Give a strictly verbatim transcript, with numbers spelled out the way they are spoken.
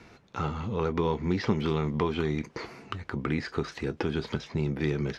A, lebo myslím, že len v Božej blízkosti a to, že sme s ním, vieme